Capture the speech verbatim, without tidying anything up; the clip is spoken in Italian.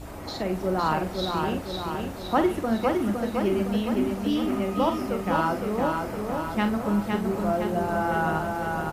a isolarci, quali secondo te sono stati gli elementi nel vostro caso che hanno contribuito al